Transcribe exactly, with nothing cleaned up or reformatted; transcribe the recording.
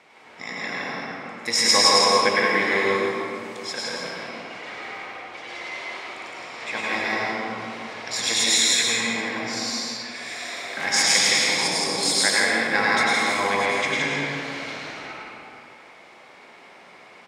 And this is also a bit real, so jump in. I suggest you switch between wheels. And I suggest you also spread it out to the following region.